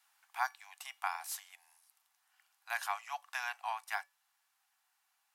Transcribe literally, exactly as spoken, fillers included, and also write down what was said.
พักอยู่ที่ป่าซีนและเขายกเดินออกจาก